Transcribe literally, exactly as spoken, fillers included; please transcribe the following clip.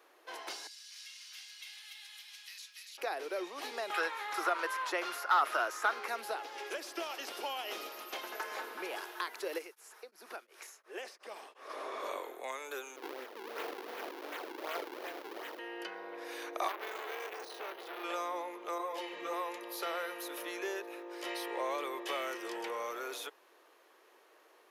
Geil, oder? Rudimental zusammen mit James Arthur. Sun Comes Up. Let's start this party. Mehr aktuelle Hits im Supermix. Let's go. I've been waiting such a long, long, long time to feel it. Swallowed by the waters.